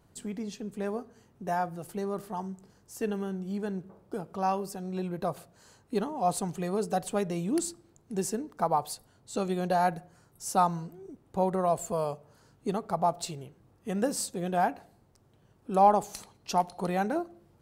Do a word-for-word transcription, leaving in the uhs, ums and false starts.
sweet Indonesian flavor. They have the flavor from cinnamon, even uh, cloves, and a little bit of you know awesome flavors. That's why they use this in kebabs. So we're going to add some powder of uh, you know kebab chini. In this, we're going to add lot of chopped coriander,